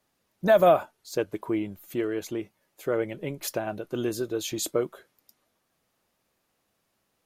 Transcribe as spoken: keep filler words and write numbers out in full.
"Never!" said the Queen furiously, throwing an inkstand at the lizard as she spoke.